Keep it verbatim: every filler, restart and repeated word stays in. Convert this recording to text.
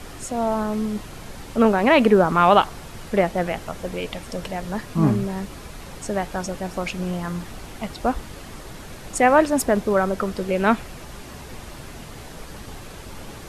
Så um, og noen ganger jeg gruer meg også da, fordi at jeg vet at det blir tøft og krevende, mm. men uh, så vet jeg altså at jeg får så mye igjen etterpå. Så jeg var liksom spent på hvordan det kom til å bli nå.